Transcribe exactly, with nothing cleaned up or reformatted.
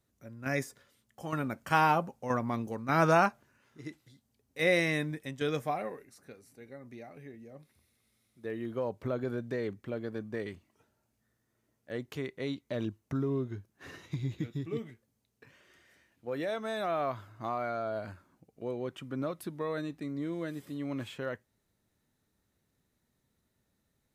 a nice corn on the cob or a mangonada, and enjoy the fireworks because they're going to be out here, yo. There you go. Plug of the day. Plug of the day. A K A El Plug. El Plug. Well, yeah, man. Uh, uh, what, what you been up to, bro? Anything new? Anything you want to share?